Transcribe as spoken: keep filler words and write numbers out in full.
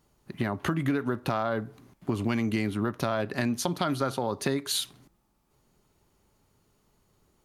you know, pretty good at Riptide, was winning games with Riptide, and sometimes that's all it takes.